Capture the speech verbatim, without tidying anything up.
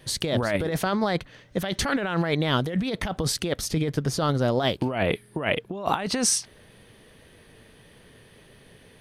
skips. Right. But if I'm like, if I turn it on right now, there'd be a couple skips to get to the songs I like. Right, right. Well, I just...